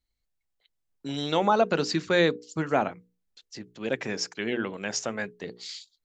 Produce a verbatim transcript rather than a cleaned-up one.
No mala, pero sí fue, fue rara, si tuviera que describirlo honestamente.